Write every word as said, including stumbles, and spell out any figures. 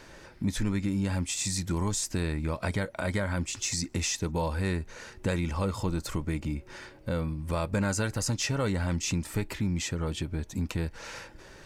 میتونه بگه این یه همچین چیزی درسته یا اگر اگر همچین چیزی اشتباهه دلیل‌های خودت رو بگی. و به نظرت اصلا چرا یه همچین فکری میشه راجبت؟ اینکه